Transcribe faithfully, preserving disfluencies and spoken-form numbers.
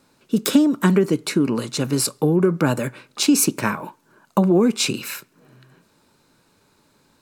He came under the tutelage of his older brother, Chisikau, a war chief.